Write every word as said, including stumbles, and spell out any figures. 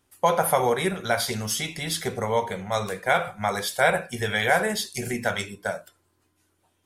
Pot afavorir la sinusitis que provoquen mal de cap, malestar i, de vegades, irritabilitat.